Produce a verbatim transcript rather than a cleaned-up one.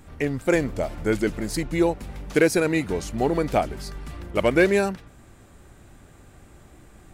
enfrenta desde el principio tres enemigos monumentales: la pandemia,